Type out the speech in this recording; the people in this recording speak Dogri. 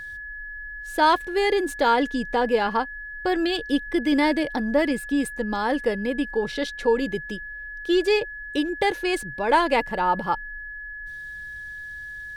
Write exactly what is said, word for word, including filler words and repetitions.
साफ्टवेयर इंस्टाल कीता गेआ हा पर में इक दिनै दे अंदर इसगी इस्तेमाल करने दी कोशश छोड़ी दित्ती की जे इंटरफेस बड़ा गै खराब हा।